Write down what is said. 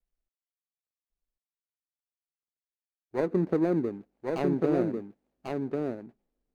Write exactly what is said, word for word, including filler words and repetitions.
Welcome to London. Welcome I'm to Dan. London. I'm Dan.